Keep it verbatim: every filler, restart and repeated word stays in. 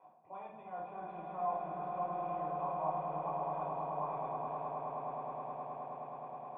planting our church in Charleston for so many years, I'll talk to you about that this morning. And